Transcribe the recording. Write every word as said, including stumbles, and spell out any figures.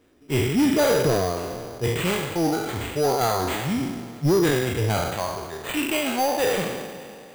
If you got a dog, they can't hold it for four hours. You, you're going to need to have a talk with it. She can't hold it